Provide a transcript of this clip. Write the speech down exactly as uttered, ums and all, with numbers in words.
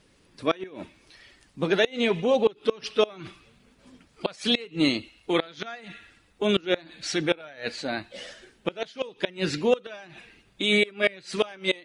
твою. Благодарение Богу то, что последний урожай, он уже собирается. Подошел конец года, и мы с вами